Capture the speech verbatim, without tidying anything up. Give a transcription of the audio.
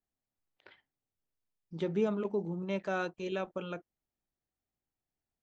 जब भी हम लोग को घूमने का अकेलापन लग